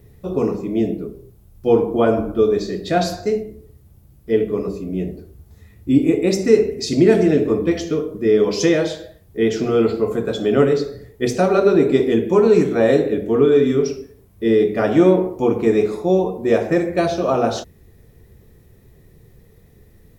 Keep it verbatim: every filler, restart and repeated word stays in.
conocimiento, por cuanto desechaste el conocimiento. Y este, si miras bien el contexto de Oseas, es uno de los profetas menores, está hablando de que el pueblo de Israel, el pueblo de Dios, eh, cayó porque dejó de hacer caso a las